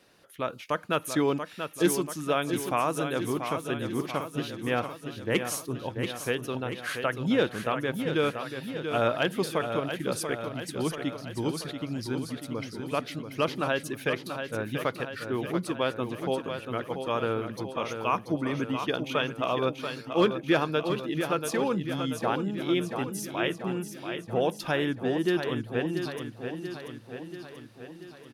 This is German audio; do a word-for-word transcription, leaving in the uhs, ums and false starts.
Stagnation, Stagnation ist sozusagen die Phase in der Wirtschaft, wenn die Wirtschaft nicht mehr wächst und auch nicht fällt, sondern stagniert. Und da haben wir viele äh, Einflussfaktoren, viele Aspekte, die zu berücksichtigen sind, wie zum Beispiel Flaschen, Flaschenhalseffekt, äh, Lieferkettenstörung und so weiter und so fort. Und ich merke auch gerade so ein paar Sprachprobleme, die ich hier anscheinend habe. Und wir haben natürlich die Inflation, die dann eben den zweiten Vorteil bildet. Und wenn